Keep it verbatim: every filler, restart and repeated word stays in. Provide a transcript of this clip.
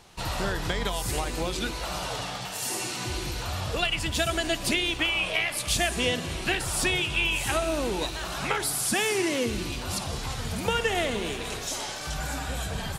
Very Madoff-like, wasn't it? Ladies and gentlemen, the T B S champion, the C E O, Mercedes Moné.